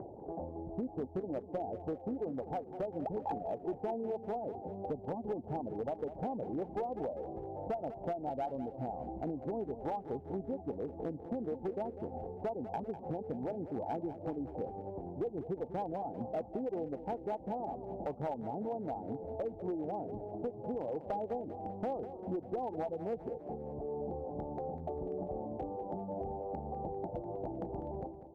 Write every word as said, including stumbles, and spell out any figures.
People sitting at fast for feeling the part presentation of It's Only a Play, the Broadway comedy about the comedy of Broadway. Sign up, try night out in the town and enjoy this raucous, ridiculous, and tender production starting August tenth and running through August twenty-sixth. Visit tickets online at theater in the park dot com or call nine one nine, eight three one, six zero five eight. Hurry, you don't want to miss it.